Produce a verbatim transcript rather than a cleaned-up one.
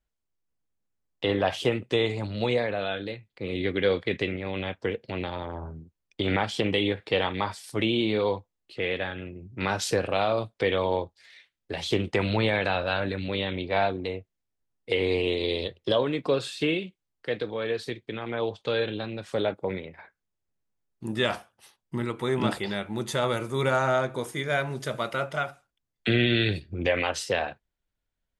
Eh, la gente es muy agradable, que yo creo que tenía una, pre- una imagen de ellos que eran más fríos, que eran más cerrados, pero la gente muy agradable, muy amigable. Eh, lo único sí que te podría decir que no me gustó de Irlanda fue la comida. Ya, me lo puedo Mm, imaginar. Mucha verdura cocida, mucha patata. mm, demasiado.